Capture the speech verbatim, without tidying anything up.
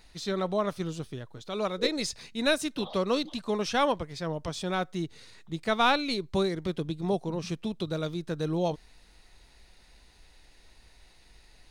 che sia una buona filosofia questo. Allora Dennis, innanzitutto noi ti conosciamo perché siamo appassionati di cavalli, poi ripeto Big Mo conosce tutto della vita dell'uomo.